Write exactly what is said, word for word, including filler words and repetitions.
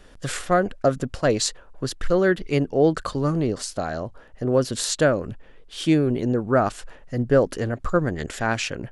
The front of the place was pillared in old colonial style and was of stone, hewn in the rough and built in a permanent fashion.